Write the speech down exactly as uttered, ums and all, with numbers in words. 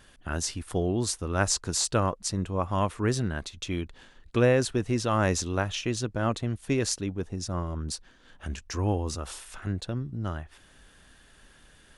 As he falls, the Lascar starts into a half-risen attitude, glares with his eyes, lashes about him fiercely with his arms, and draws a phantom knife.